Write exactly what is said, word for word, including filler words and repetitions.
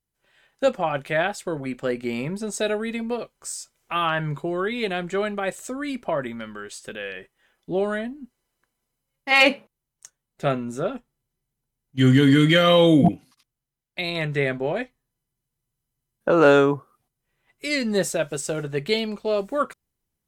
the podcast where we play games instead of reading books. I'm Corey, and I'm joined by three party members today. Lauren. Hey. Tunza. Yo, yo, yo, yo. And Dan Boy. Hello. In this episode of the Game Club, we're